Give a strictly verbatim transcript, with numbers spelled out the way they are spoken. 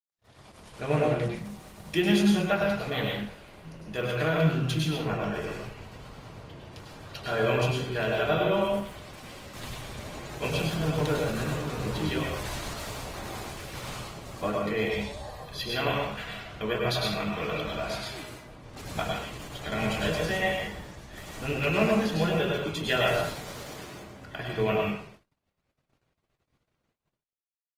No, bueno, tiene sus ventajas también. Te descarga muchísimo más rápido. A ver, vamos a subir al cargador. Vamos a sacar un poco de cuchillo. Porque si no, lo voy a pasar mal con las balas. Vale, nos cargamos a este. No, no, no, no me mueren de las cuchilladas. Así que bueno.